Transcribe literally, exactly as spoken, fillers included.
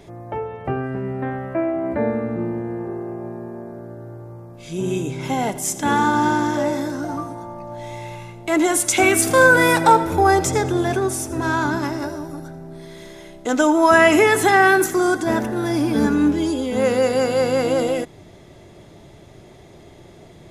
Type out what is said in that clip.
He had style in his tastefully appointed little smile, in the way his hands flew deftly in the air.